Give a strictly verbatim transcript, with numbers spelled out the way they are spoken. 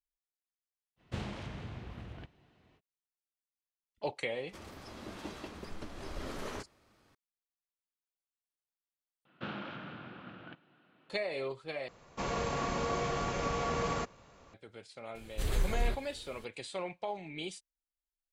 Ok. Ok, ok. Personalmente. Come, come sono? Perché sono un po' un misto.